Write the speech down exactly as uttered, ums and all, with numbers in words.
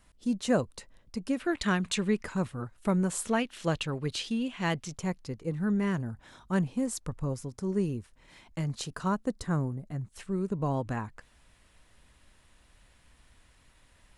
He joked to give her time to recover from the slight flutter which he had detected in her manner on his proposal to leave, and she caught the tone and threw the ball back.